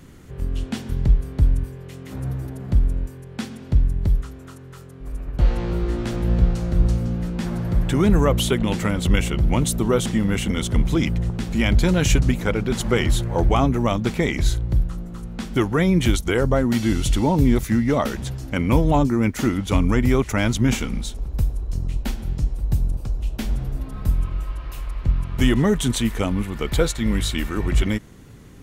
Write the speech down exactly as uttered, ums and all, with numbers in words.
To interrupt signal transmission once the rescue mission is complete, the antenna should be cut at its base or wound around the case. The range is thereby reduced to only a few yards and no longer intrudes on radio transmissions. The emergency comes with a testing receiver which enables